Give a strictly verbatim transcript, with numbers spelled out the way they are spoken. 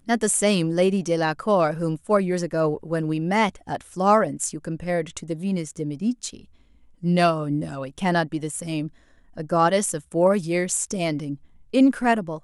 Not the same Lady Delacour whom four years ago when we met at Florence you compared to the Venus de Medici. No, no, it cannot be the same. A goddess of four years' standing. Incredible.